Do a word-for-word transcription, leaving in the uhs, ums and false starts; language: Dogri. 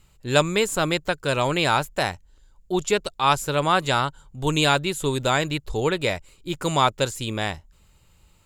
लम्मे समें तक्कर रौह्‌ने आस्तै उचत आसरमा जां बुनियादी सुविधाएं दी थोड़ गै इकमात्तर सीमा ऐ।